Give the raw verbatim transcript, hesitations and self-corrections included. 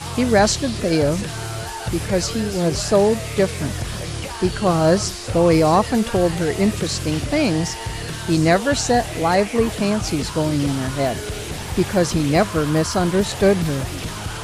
He rescued Theo because he was so different. Because, though he often told her interesting things, he never set lively fancies going in her head. Because he never misunderstood her.